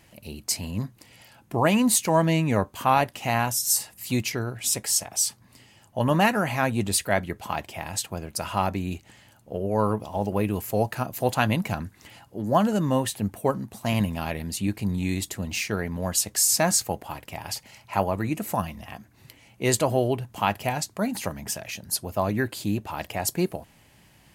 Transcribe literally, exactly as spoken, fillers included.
eighteen, brainstorming your podcast's future success. Well, no matter how you describe your podcast, whether it's a hobby or all the way to a full full-time income, one of the most important planning items you can use to ensure a more successful podcast, however you define that, is to hold podcast brainstorming sessions with all your key podcast people.